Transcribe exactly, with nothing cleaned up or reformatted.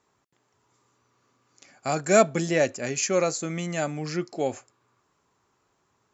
ага блядь а еще раз у меня мужиков